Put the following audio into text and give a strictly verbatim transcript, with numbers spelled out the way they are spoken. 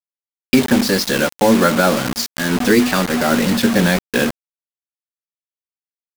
The fleet consisted of four Revellants and three Counter Guard interconnected